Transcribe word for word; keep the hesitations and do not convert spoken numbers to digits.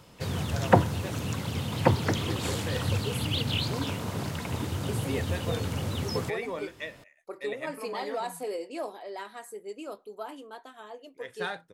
Sí, entonces, porque digo, el, el, porque el uno al final mayor... lo hace de Dios, las haces de Dios. Tú vas y matas a alguien porque Exacto.